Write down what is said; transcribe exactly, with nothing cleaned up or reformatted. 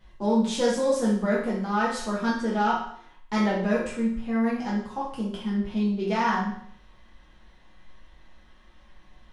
Old chisels and broken knives were hunted up, and a boat repairing and caulking campaign began.